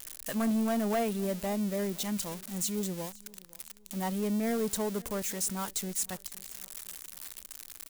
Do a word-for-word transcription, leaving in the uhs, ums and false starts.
that when he went away he had been very gentle, as usual, and that he had merely told the portress not to expect it.